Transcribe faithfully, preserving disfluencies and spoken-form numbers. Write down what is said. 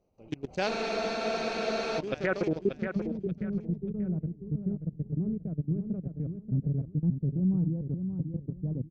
luchar hacia su hacia su económica de nuestra nación entre las diferentes sociales